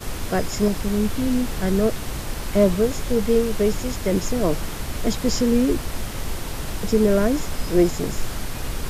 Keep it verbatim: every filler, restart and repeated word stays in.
But Singaporean teens are not averse to being racist themselves, especially generalized racists.